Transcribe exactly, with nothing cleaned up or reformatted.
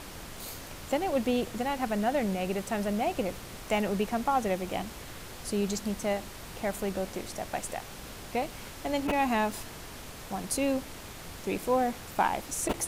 then it would be, then I'd have another negative times a negative. Then it would become positive again. So you just need to carefully go through step by step. Okay? And then here I have one, two, three, four, five, six